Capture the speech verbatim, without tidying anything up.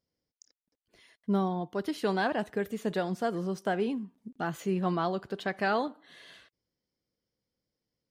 No, potešil návrat Curtisa Jonesa do zostavy. Asi ho málo kto čakal.